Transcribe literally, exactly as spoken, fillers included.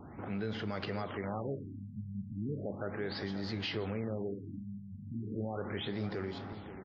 Când însul m-a chemat prima oară, eu asta trebuie să-și zic și eu mâine, urmare președintelui